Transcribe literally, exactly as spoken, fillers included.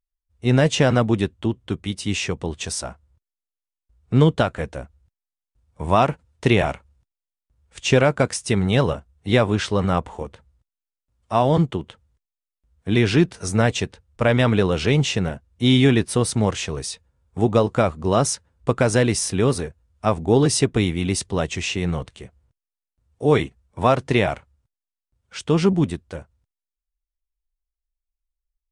Иначе она будет тут тупить еще полчаса. Ну так это. Вар, Триар. Вчера, как стемнело, я вышла на обход. А он тут. Лежит, значит, промямлила женщина, и ее лицо сморщилось. В уголках глаз показались слезы, а в голосе появились плачущие нотки. Ой, Вар, Триар. Что же будет-то?